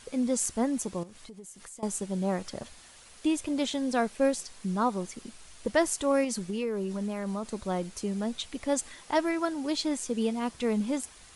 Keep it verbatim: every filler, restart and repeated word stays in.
indispensable to the success of a narrative. These conditions are first, novelty. The best stories weary when they are multiplied too much because everyone wishes to be an actor in his